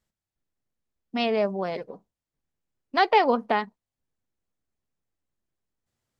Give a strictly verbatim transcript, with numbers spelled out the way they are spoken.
Me devuelvo. ¿No te gusta?